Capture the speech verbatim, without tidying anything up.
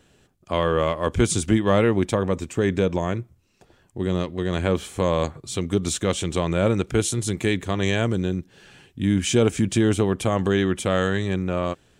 our uh, our Pistons beat writer. We talk about the trade deadline. We're gonna we're gonna have uh, some good discussions on that and the Pistons and Cade Cunningham, and then you shed a few tears over Tom Brady retiring, and uh,